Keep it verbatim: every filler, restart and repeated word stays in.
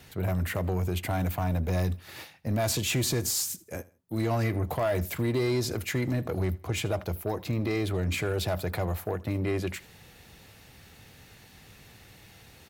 we're having trouble with is trying to find a bed. In Massachusetts, uh, we only required three days of treatment, but we've pushed it up to fourteen days, where insurers have to cover fourteen days of treatment.